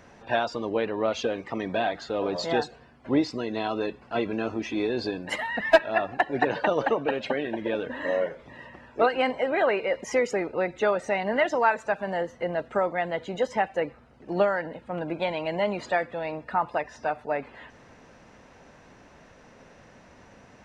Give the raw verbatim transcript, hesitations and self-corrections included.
pass on the way to Russia and coming back. So it's yeah. just recently now that I even know who she is, and uh, we get a little bit of training together. Right. Well, and it really, it, seriously, like Joe was saying, and there's a lot of stuff in the in the program that you just have to learn from the beginning, and then you start doing complex stuff like